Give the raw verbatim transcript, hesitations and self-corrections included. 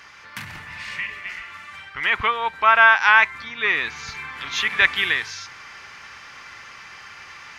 Primer juego para Aquiles. El chic de Aquiles.